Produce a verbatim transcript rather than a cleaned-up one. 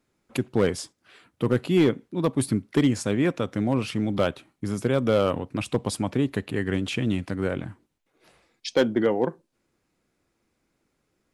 Marketplace, то какие, ну, допустим, три совета ты можешь ему дать из разряда, вот на что посмотреть, какие ограничения и так далее? Читать договор.